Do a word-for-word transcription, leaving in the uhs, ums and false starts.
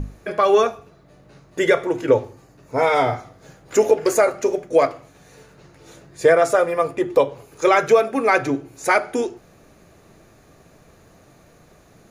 Power tiga puluh kilo. Ha, cukup besar, cukup kuat. Saya rasa memang tip top. Kelajuan pun laju. Satu